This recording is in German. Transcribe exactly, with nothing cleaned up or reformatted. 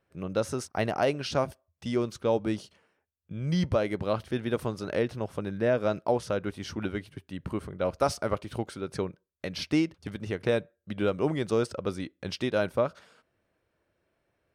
Und das ist eine Eigenschaft, die uns, glaube ich, nie beigebracht wird, weder von unseren Eltern noch von den Lehrern, außer halt durch die Schule, wirklich durch die Prüfung. Da auch das einfach die Drucksituation entsteht. Dir wird nicht erklärt, wie du damit umgehen sollst, aber sie entsteht einfach.